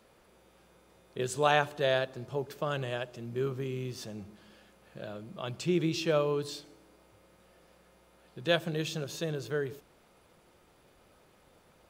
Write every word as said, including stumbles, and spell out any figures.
is laughed at and poked fun at in movies and uh, on T V shows. The definition of sin is very